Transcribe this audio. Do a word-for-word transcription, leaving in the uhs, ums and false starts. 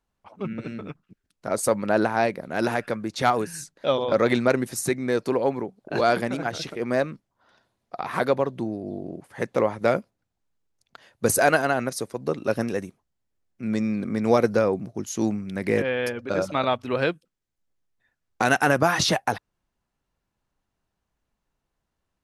امم. اتعصب من اقل حاجه، انا اقل حاجه كان بيتشعوذ. اه. الراجل مرمي في السجن طول عمره، واغانيه مع الشيخ امام حاجه برضو في حته لوحدها. بس انا انا عن نفسي افضل الاغاني القديمه، من من ورده وام كلثوم، نجاة. آه، بتسمع لعبد الوهاب؟ انا انا بعشق